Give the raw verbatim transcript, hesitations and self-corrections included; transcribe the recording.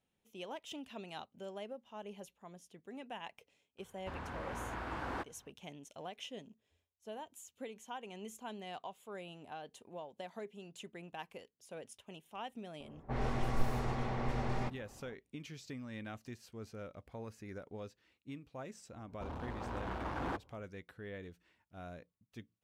With the election coming up, the Labor Party has promised to bring it back if they are victorious this weekend's election. So that's pretty exciting. And this time they're offering, uh, to, well, they're hoping to bring back it so it's twenty-five million. Yeah, so interestingly enough, this was a, a policy that was in place uh, by the previous Labor government as part of their creative uh, de-